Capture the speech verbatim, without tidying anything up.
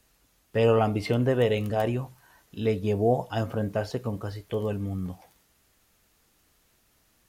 Pero la ambición de Berengario le llevó a enfrentarse con casi todo el mundo.